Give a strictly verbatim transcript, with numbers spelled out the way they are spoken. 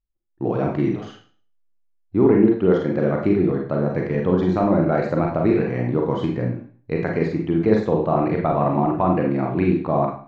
Luojan kiitos. Juuri nyt työskentelevä kirjoittaja tekee toisin sanoen väistämättä virheen joko siten, että keskittyy kestoltaan epävarmaan pandemiaan liikaa,